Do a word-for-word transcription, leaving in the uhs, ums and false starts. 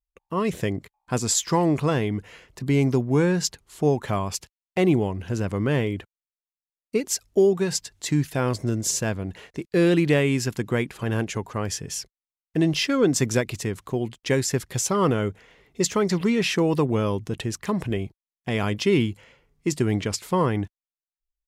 I think, has a strong claim to being the worst forecast anyone has ever made. It's August two thousand seven, the early days of the great financial crisis. An insurance executive called Joseph Cassano is trying to reassure the world that his company, A I G, is doing just fine.